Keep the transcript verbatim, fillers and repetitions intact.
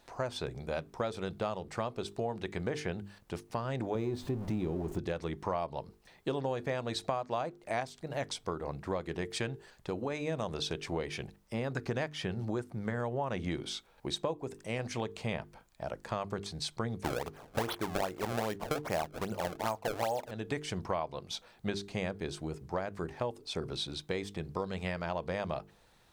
pressing that President Donald Trump has formed a commission to find ways to deal with the deadly problem. Illinois Family Spotlight asked an expert on drug addiction to weigh in on the situation and the connection with marijuana use. We spoke with Angela Camp at a conference in Springfield hosted by Illinois co-captain on alcohol and addiction problems. Miz Camp is with Bradford Health Services based in Birmingham, Alabama.